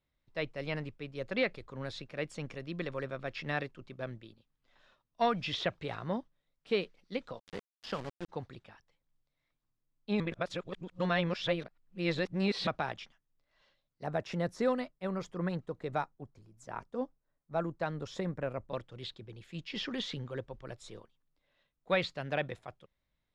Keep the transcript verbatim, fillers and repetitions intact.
italiana di pediatria che con una sicurezza incredibile voleva vaccinare tutti i bambini. Oggi sappiamo che le cose sono più complicate. In pagina. La vaccinazione è uno strumento che va utilizzato valutando sempre il rapporto rischi-benefici sulle singole popolazioni. Questo andrebbe fatto